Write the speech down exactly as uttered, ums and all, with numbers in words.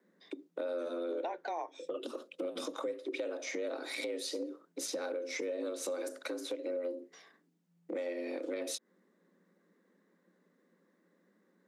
Euh, D'accord. Notre, notre coéquipier a tué à réussir. Et si elle a tué, il s'en reste qu'un seul ennemi. Mais même si